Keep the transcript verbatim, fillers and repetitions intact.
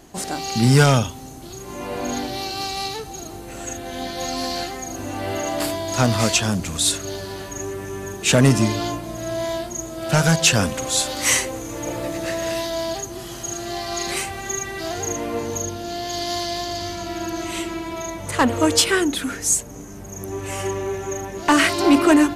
گفتم بیا. تنها چند روز. شنیدی؟ فقط چند روز. تنها چند روز. عهد میکنم